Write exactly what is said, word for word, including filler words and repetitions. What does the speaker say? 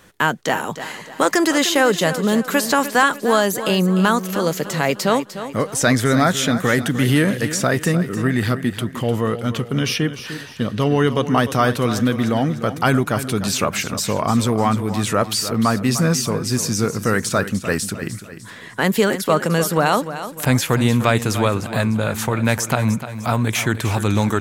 at Dow. Welcome to the show, gentlemen. Christoph, that was a mouthful of a title. Oh, thanks very much, and great to be here. Exciting. Really happy to cover entrepreneurship. You know, don't worry about my title. It may be long, but I look after disruption. So I'm the one who disrupts my business. So this is a very exciting place to be. And Felix, welcome as well. Thanks for the invite as well. And uh, for the next time, I'll make sure to have a longer